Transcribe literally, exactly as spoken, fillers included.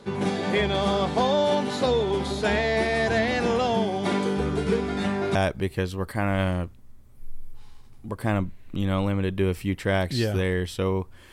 In a home so sad and alone. That because we're kind of we're kind of you know limited to a few tracks yeah. there, so